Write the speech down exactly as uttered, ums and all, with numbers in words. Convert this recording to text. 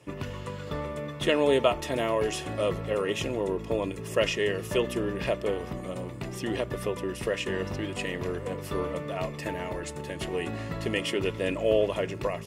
Generally about ten hours of aeration, where we're pulling fresh air, filtered HEPA, uh, through HEPA filters, fresh air through the chamber for about ten hours potentially, to make sure that then all the hydrogen peroxide